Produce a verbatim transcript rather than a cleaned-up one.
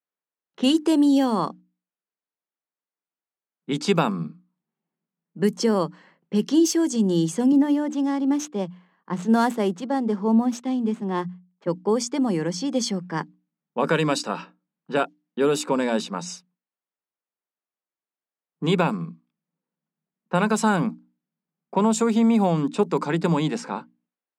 聞いてみよう。いちばん、部長、北京商事に急ぎの用事がありまして、明日の朝一番で訪問したいんですが、直行してもよろしいでしょうか。わかりました。じゃあ、よろしくお願いします。にばん、田中さん、この商品見本ちょっと借りてもいいですか？